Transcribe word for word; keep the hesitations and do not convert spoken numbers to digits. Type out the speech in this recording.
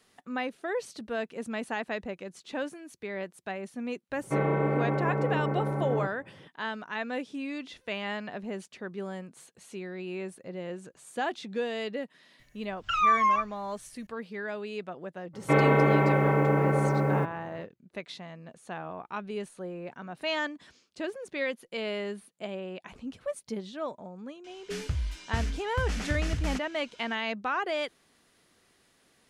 My first book is my sci-fi pick. It's Chosen Spirits by Sumit Basu, who I've talked about before. Um, I'm a huge fan of his Turbulence series. It is such good, you know, paranormal, superhero-y, but with a distinctly different twist uh, fiction. So obviously I'm a fan. Chosen Spirits is a, I think it was digital only maybe. Um, came out during the pandemic and I bought it